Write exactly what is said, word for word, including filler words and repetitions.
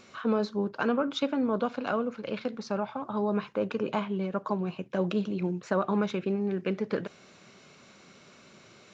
صح مضبوط. أنا برضه شايفة إن الموضوع في الأول وفي الآخر بصراحة هو محتاج الأهل رقم واحد، توجيه ليهم، سواء هُم شايفين إن البنت تقدر